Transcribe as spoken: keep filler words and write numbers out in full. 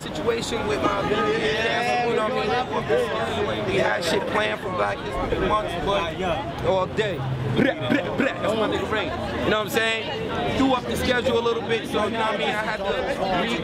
Situation with my yeah, yeah, you know what I mean? We had shit planned for Black History Month, but all day. That's my nigga Rain. You know what I'm saying? Threw up the schedule a little bit, so you know what I mean? I had to